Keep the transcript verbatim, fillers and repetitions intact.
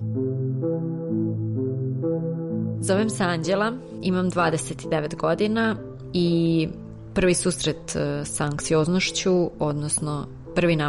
Zovem se Anđela, imam dvadeset devet godina i prvi susret sa anksioznošću, odnosno prvi napad